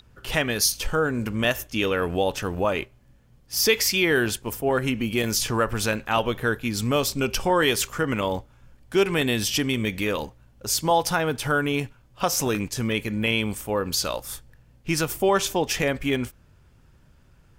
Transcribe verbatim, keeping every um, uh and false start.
chemist turned meth dealer Walter White. Six years before he begins to represent Albuquerque's most notorious criminal, Goodman is Jimmy McGill, a small-time attorney hustling to make a name for himself. He's a forceful champion